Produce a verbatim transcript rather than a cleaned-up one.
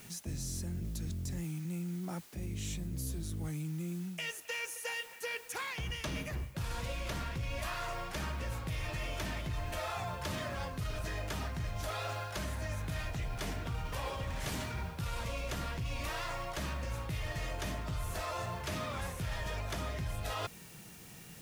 Is this entertaining? My patience is waning. Is this entertaining? Got this feeling, yeah, you know that I'm losing all control. Is this magic in my bones? Got this feeling in my soul.